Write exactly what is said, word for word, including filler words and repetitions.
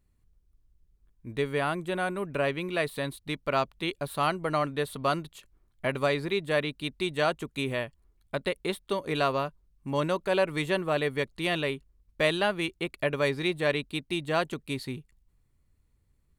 ਦਿੱਵਯਾਂਗਜਨਾਂ ਨੂੰ driving licence ਦੀ ਪ੍ਰਾਪਤੀ ਅਸਾਨ ਬਣਾਉਣ ਦੇ ਸਬੰਧ 'ਚ ਅਡਵਾਈਜ਼ਰੀ ਜਾਰੀ ਕੀਤੀ ਜਾ ਚੁੱਕੀ ਹੈ ਅਤੇ ਇਸ ਤੋਂ ਇਲਾਵਾ ਮੋਨੋਕਲਰ ਵਿਜ਼ਨ ਵਾਲੇ ਵਿਅਕਤੀਆਂ ਲਈ ਪਹਿਲਾਂ ਵੀ ਇੱਕ ਅਡਵਾਈਜ਼ਰੀ ਜਾਰੀ ਕੀਤੀ ਜਾ ਚੁੱਕੀ ਸੀ।